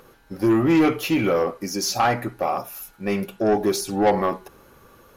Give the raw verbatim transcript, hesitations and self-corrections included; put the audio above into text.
The real killer is a psychopath named August Rommel.